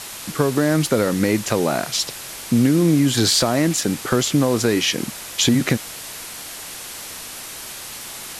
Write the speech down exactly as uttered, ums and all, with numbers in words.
Programs that are made to last. Noom uses science and personalization, so you can